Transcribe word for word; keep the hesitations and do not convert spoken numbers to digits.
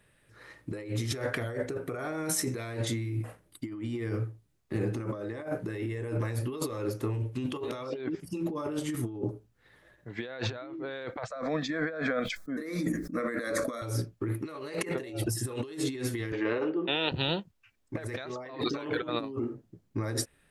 Daí de Jacarta para a cidade que eu ia é, trabalhar, daí era mais duas horas. Então, no total, era Você vinte e cinco horas de voo. viajava, é, passava um dia viajando, tipo isso. Três, na verdade, quase. Porque, não, não é que é três, tipo, são dois dias viajando. Uhum. É, mas é, é que lá eles estão no futuro. Lá eles